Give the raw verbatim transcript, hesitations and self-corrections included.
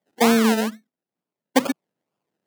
Yani